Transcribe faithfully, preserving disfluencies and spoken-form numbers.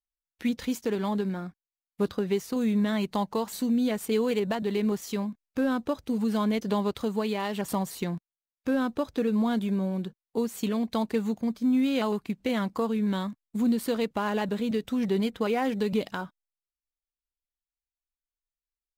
Puis triste le lendemain. Votre vaisseau humain est encore soumis à ces hauts et les bas de l'émotion, peu importe où vous en êtes dans votre voyage ascension. Peu importe le moins du monde, aussi longtemps que vous continuez à occuper un corps humain, vous ne serez pas à l'abri de touches de nettoyage de Gaïa.